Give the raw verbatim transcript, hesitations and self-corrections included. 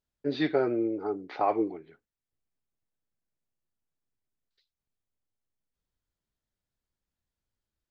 한 시간 한 사 분 걸려.